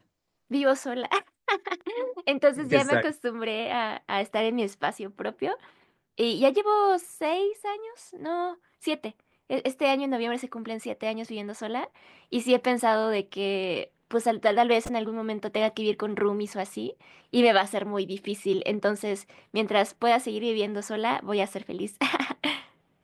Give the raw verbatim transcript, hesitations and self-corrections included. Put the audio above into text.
Vivo sola. Entonces ya me Exacto. acostumbré a, a estar en mi espacio propio. Y ya llevo seis años, no, siete. E- Este año en noviembre se cumplen siete años viviendo sola. Y sí he pensado de que, pues al- tal, tal vez en algún momento tenga que vivir con roomies o así. Y me va a ser muy difícil. Entonces, mientras pueda seguir viviendo sola, voy a ser feliz.